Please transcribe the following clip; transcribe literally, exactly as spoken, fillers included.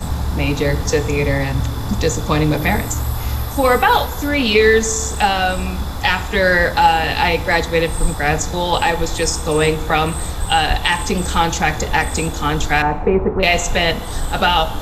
major to theater and disappointing my parents. For about three years um, after uh, I graduated from grad school, I was just going from uh, acting contract to acting contract. Basically, I spent about